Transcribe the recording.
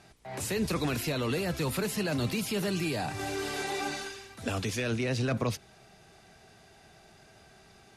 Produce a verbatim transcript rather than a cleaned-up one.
Centro Comercial Olea te ofrece la noticia del día. La noticia del día es la